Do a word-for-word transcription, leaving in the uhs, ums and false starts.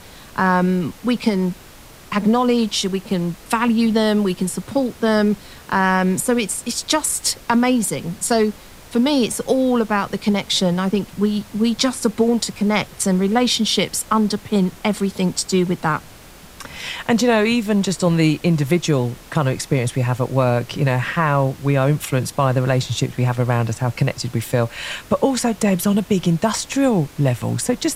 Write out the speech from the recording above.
Um, we can acknowledge, we can value them, we can support them. Um, so it's it's just amazing. So for me, it's all about the connection. I think we, we just are born to connect, and relationships underpin everything to do with that. And, you know, even just on the individual kind of experience we have at work, you know, how we are influenced by the relationships we have around us, how connected we feel. But also, Debs, on a big industrial level. So just